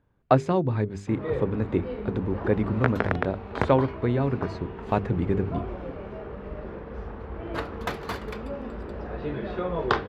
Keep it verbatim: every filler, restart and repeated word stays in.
ꯑꯁꯥꯎꯕ ꯍꯥꯏꯕꯁꯤ ꯑꯐꯕ ꯅꯠꯇꯦ, ꯑꯗꯨꯕꯨ ꯀꯔꯤꯒꯨꯝꯕ ꯃꯇꯝꯗ ꯁꯥꯎꯔꯛꯄ ꯌꯥꯎꯔꯒꯁꯨ ꯐꯥꯊꯕꯤꯒꯗꯕꯅꯤ꯫